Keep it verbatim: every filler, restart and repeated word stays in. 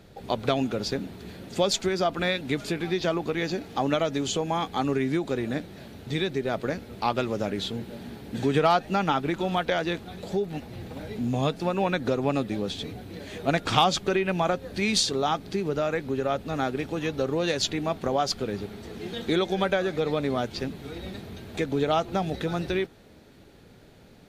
Up down કરશે. First phase આપણે gift સિટીથી ચાલુ કરીએ છીએ. આવનારા દિવસોમાં આનું રિવ્યૂ કરીને ધીરે ધીરે આપણે આગળ વધારીશું. ગુજરાતના નાગરિકો માટે આજે ખૂબ મહત્ત્વનું અને ગર્વનો દિવસ છે અને ખાસ કરીને મારા ત્રીસ લાખથી વધારે ગુજરાતના નાગરિકો જે દરરોજ એસટીમાં પ્રવાસ કરે છે એ લોકો માટે આજે ગર્વની વાત છે કે ગુજરાતના મુખ્યમંત્રી